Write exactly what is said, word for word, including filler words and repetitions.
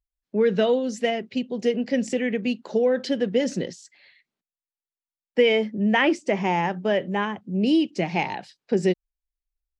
were those that people didn't consider to be core to the business. The nice to have, but not need to have positions.